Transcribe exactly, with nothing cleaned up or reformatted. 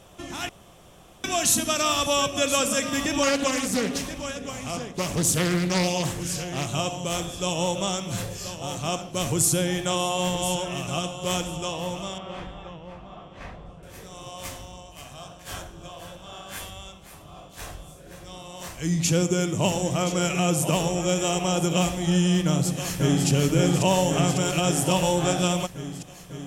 باشه برای ابا عبدالله زندگی باید با این ذکر احب حسینا احب الله من احب حسینا احب الله من ای که دلها همه از داغ غمت غمگین است ای که دلها همه از داغ غمت